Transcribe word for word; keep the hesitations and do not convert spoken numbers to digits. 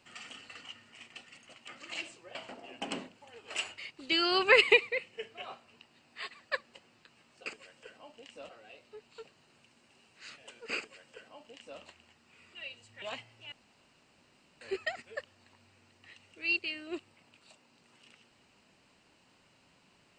Doober. Huh. I don't think so. Alright. I don't think so. No, you just crashed. Yeah. Redo.